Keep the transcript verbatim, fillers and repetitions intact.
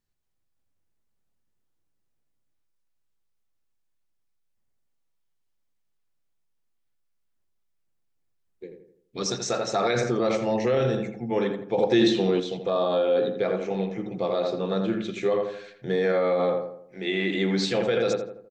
Bon, ça, ça- ça reste vachement jeune et du coup, bon, les coups portés, ils sont, ils sont pas euh, hyper durs non plus comparé à ceux d'un adulte, tu vois. Mais, euh, mais et aussi, en fait, à